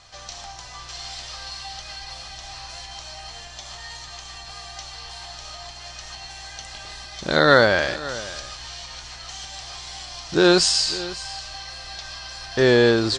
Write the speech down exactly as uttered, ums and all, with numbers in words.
Alright. This, this is